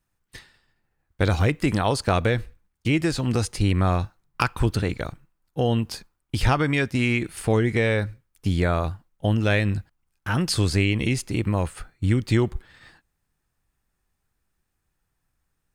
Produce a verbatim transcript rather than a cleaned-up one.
Bei der heutigen Ausgabe geht es um das Thema Akkuträger. Und ich habe mir die Folge, die ja online anzusehen ist, eben auf YouTube,